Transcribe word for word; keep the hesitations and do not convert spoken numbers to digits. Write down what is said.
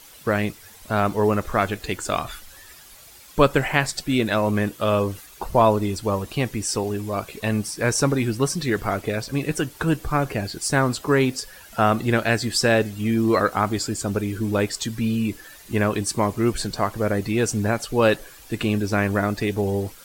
right? Um, or when a project takes off. But there has to be an element of quality as well. It can't be solely luck. And as somebody who's listened to your podcast, I mean, it's a good podcast. It sounds great. Um, you know, as you said, you are obviously somebody who likes to be, you know, in small groups and talk about ideas. And that's what the Game Design Roundtable